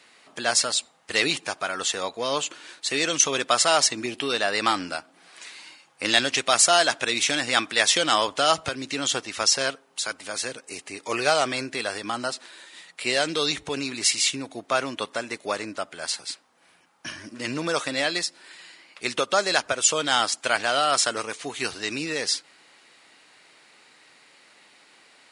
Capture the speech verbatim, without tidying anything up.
plazas previstas para los evacuados se vieron sobrepasadas en virtud de la demanda. En la noche pasada, las previsiones de ampliación adoptadas permitieron satisfacer, satisfacer este, holgadamente las demandas, quedando disponibles y sin ocupar un total de cuarenta plazas. En números generales, el total de las personas trasladadas a los refugios de Mides